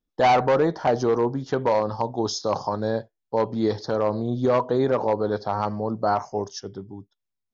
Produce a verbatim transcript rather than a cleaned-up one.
درباره تجاربی که با آنها گستاخانه، با بی‌احترامی یا غیر قابل تحمل برخورد شده بود.